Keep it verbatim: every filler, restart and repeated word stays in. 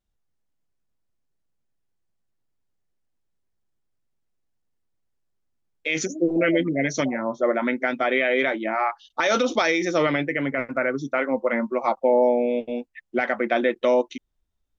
Ese es uno de mis lugares soñados, la verdad me encantaría ir allá. Hay otros países, obviamente, que me encantaría visitar, como por ejemplo Japón, la capital de Tokio.